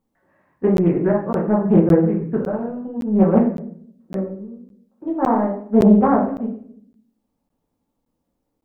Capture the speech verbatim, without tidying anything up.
Vì đang ở trong thế giới chỉnh sửa nhiều ấy. Đấy. Nhưng mà về lý do là cái gì?